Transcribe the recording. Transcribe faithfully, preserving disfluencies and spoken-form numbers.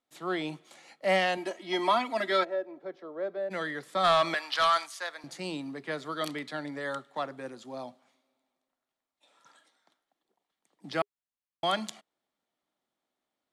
three. And you might want to go ahead and put your ribbon or your thumb in John seventeen, because we're going to be turning there quite a bit as well. John one.